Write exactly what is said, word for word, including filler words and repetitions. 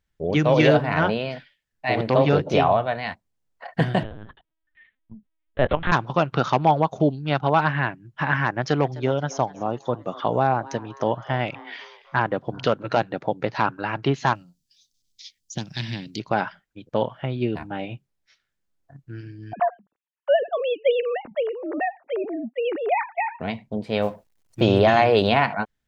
โหเยิ้มเยิ้โต๊ะเยอะมเนาะขนาดนี้ได้โอ้โต๊ะเป็นโต๊ะก๋วยเตี๋ยเยอะจริงวแล้วปะเนี่ยเออแต่ต้องถามเขาก่อนเผื่อเขามองว่าคุ้มเนี่ยเพราะว่าอาหารอาหารน่าจะลงเยอะนะสองร้อยคนเผื่อเขาว่าจะมีโต๊ะให้อ่าเดี๋ยวผมจดไว้ก่อนเดี๋ยวผมไปถามร้านที่สั่งสั่งอาหารดีกว่ามีโต๊ะให้ยืมไหมครับอืมไหมคุณเชลสีอะไรอย่างเงี้ย